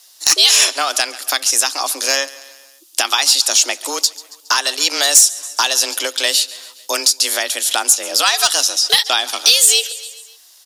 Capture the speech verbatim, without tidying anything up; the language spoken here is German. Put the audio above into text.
Ja. Na, und dann packe ich die Sachen auf den Grill, dann weiß ich, das schmeckt gut, alle lieben es, alle sind glücklich und die Welt wird pflanzlicher. So einfach ist es. Ja. So einfach ist es. Easy.